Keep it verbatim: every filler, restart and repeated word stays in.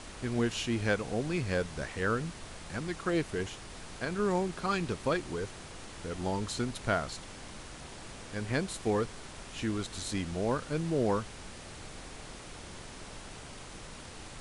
in which she had only had the heron and the crayfish and her own kind to fight with, had long since passed, and henceforth she was to see more and more